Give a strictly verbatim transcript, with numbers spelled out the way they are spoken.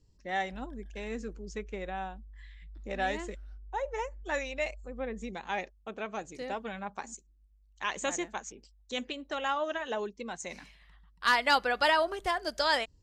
¿Qué hay, no? Así que supuse que era, que era Mira, ese. Ay, ve, la adiviné muy por encima. A ver, otra fácil. Te sí, voy a poner una fácil. Ah, esa sí es dale. fácil. ¿Quién pintó la obra La Última Cena? Ah, no, pero para vos me estás dando toda de